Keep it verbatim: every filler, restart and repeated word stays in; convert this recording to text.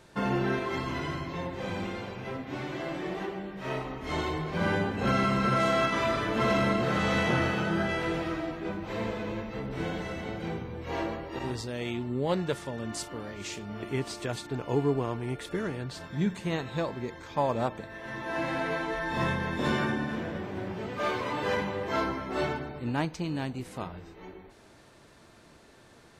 Was a wonderful inspiration. It's just an overwhelming experience. You can't help but get caught up in it. In nineteen ninety-five,